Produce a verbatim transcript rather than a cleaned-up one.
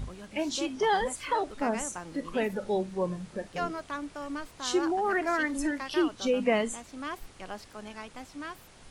And she does help us to clear the old woman quickly. She more than earns her keep, Jabez.